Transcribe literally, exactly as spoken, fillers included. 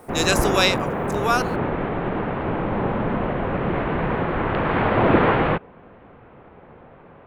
เดี๋ยวจะซวยคือว่า